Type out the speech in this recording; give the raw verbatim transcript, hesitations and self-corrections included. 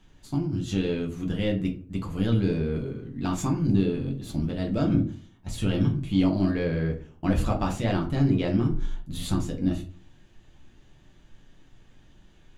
Je voudrais dé- découvrir le, l'ensemble de, de son nouvel album, assurément. Puis on le, on le fera passer à l'antenne également, du cent sept neuf.